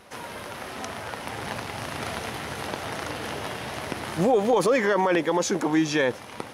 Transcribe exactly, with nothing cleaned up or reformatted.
Во, во, смотри, какая маленькая машинка выезжает.